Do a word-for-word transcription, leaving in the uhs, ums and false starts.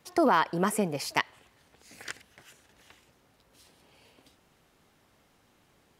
人はいませんでした。